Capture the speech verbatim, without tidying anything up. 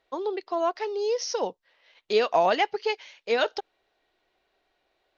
Não me coloca nisso. Eu, olha, porque eu tô